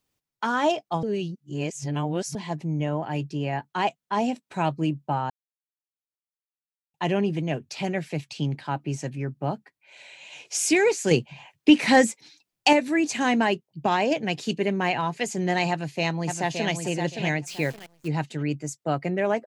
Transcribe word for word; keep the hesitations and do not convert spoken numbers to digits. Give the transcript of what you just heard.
I also yes, and I also have no idea. I I have probably bought, I don't even know, ten or fifteen copies of your book. Seriously, because every time I buy it and I keep it in my office and then I have a family have session, a family I say session, to the parents here, you have to read this book. And they're like,